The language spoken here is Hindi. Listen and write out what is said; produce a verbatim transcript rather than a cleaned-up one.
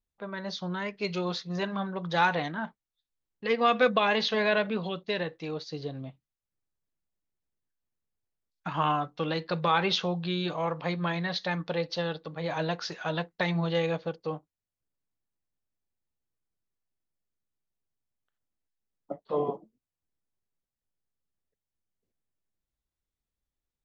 पे मैंने सुना है कि जो सीजन में हम लोग जा रहे हैं ना, लेकिन वहां पे बारिश वगैरह भी होते रहती है उस सीजन में। हाँ तो लाइक कब बारिश होगी और भाई माइनस टेम्परेचर, तो भाई अलग से अलग टाइम हो जाएगा फिर तो। तो